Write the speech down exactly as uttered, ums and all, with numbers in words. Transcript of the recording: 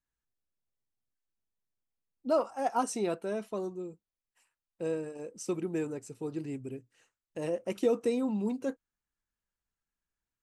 Não, é assim, até falando é, sobre o meu, né, que você falou de Libra. É, é que eu tenho muita